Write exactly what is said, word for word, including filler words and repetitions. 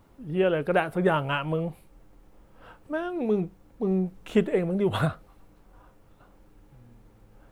เหี้ยอะไรก็ได้สักอย่างอ่ะมึงแม่งมึงมึงคิดเองมึงดีวะ